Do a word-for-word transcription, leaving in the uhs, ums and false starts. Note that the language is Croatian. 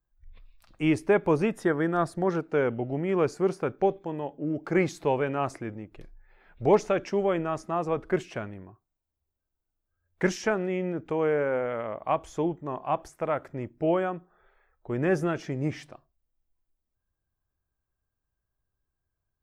I iz te pozicije vi nas možete, Bogumile, svrstati potpuno u Kristove nasljednike. Bož sačuvaj nas nazvat kršćanima. Kršćanin to je apsolutno apstraktni pojam koji ne znači ništa.